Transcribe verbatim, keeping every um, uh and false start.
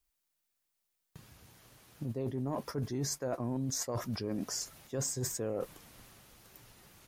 They do not produce their own soft drinks, just the syrup.